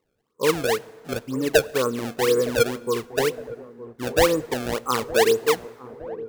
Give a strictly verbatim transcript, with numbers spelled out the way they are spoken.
Hombre, las muñecas realmente deben morir por usted. ¿Me puede enseñar a hacer eso?